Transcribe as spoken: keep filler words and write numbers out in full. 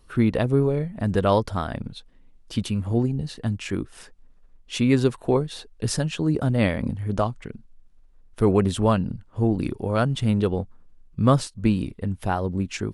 create everywhere and at all times, teaching holiness and truth. She is, of course, essentially unerring in her doctrine. For what is one, holy or unchangeable, must be infallibly true.